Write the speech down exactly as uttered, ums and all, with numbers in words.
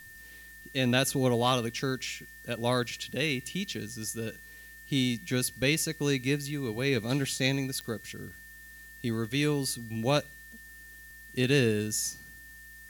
And that's what a lot of the church at large today teaches, is that he just basically gives you a way of understanding the Scripture. He reveals what it is